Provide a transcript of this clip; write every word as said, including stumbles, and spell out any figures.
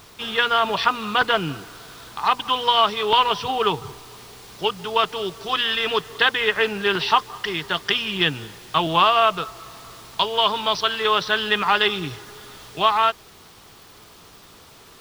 نبينا محمدا عبد الله ورسوله قدوة كل متبع للحق تقي أواب. اللهم صل وسلم عليه وعلى